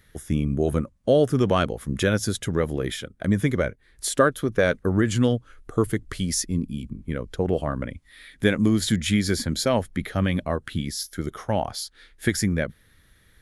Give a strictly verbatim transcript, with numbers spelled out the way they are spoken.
theme woven all through the Bible, from Genesis to Revelation. I mean, think about it. It starts with that original perfect peace in Eden, you know, total harmony. Then it moves to Jesus himself becoming our peace through the cross, fixing that